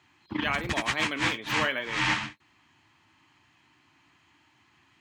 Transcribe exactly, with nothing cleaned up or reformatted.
ยาที่หมอให้มันไม่เห็นช่วยอะไรเลย